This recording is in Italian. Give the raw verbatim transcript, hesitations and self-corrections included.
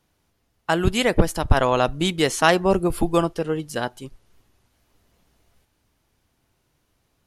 All'udire questa parola, Bibi e Cyborg fuggono terrorizzati.